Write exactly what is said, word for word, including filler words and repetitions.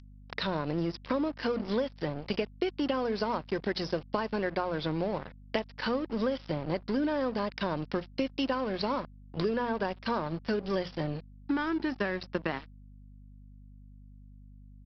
dot com and use promo code LISTEN to get fifty dollars off your purchase of five hundred dollars or more. That's code LISTEN at Blue Nile dot com for fifty dollars off. Blue Nile dot com, code LISTEN. Mom deserves the best.